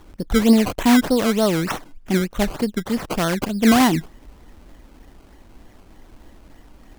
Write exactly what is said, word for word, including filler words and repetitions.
The prisoner's counsel arose and requested the discharge of the man.